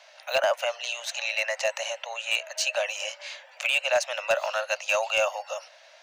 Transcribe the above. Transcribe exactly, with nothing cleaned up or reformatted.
अगर आप family use के लिए लेना चाहते हैं तो ये अच्छी गाड़ी है। वीडियो के लास्ट में नंबर ऑनर का दिया हो गया होगा।